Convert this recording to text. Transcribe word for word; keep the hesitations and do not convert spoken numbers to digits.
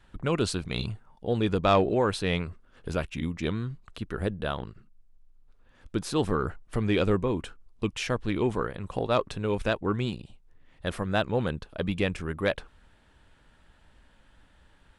took notice of me, only the bow oar saying, "Is that you, Jim? Keep your head down." But Silver, from the other boat, looked sharply over and called out to know if that were me, and from that moment I began to regret.